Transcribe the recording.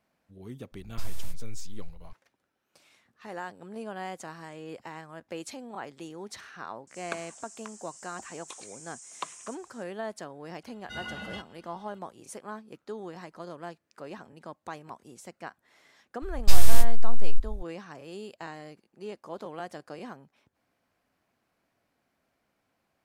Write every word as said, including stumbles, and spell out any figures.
會入邊咧係重新使用噶噃。係啦，咁呢個呢就係誒我哋被稱為鳥巢嘅北京國家體育館啊。咁佢呢就會喺聽日呢就舉行呢個開幕儀式啦，亦都會喺嗰度呢舉行呢個閉幕儀式噶。咁另外呢，當地亦都會喺誒呢嗰度呢就舉行